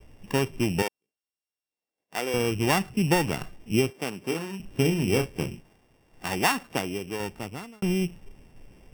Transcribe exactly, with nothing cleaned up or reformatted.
Kościół Boga. Ale z łaski Boga jestem tym, czym jestem. A łaska Jego okazana mi